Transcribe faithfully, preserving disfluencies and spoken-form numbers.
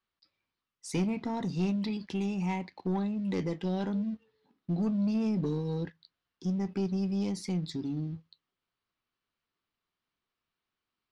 Senator Henry Clay had coined the term good neighbor in the previous century.